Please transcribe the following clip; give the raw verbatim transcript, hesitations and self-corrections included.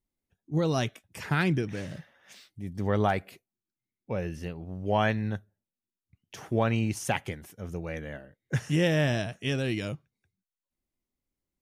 We're like kind of there. We're like, what is it? One twenty-secondth of the way there. Yeah. Yeah, there you go.